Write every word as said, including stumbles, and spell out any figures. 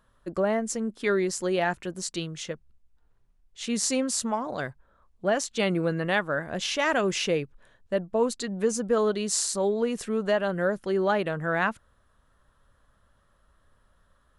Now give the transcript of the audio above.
glancing curiously after the steamship. She seemed smaller, less genuine than ever, a shadow shape that boasted visibility solely through that unearthly light on her after.